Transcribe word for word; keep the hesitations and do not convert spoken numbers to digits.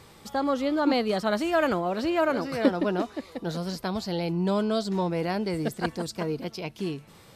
Estamos yendo a medias, ahora sí, ahora no, ahora sí, ahora no. Sí, ahora no. Bueno, nosotros estamos en el No Nos Moverán de Distrito Euskadi Irache, aquí.